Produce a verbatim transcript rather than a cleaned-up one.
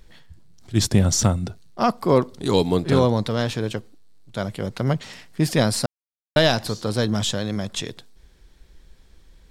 Christian Sand. Akkor jól mondtam. Jól mondtam elsőre, csak utána kivettem meg. Christian Sand lejátszotta az egymás elleni meccsét.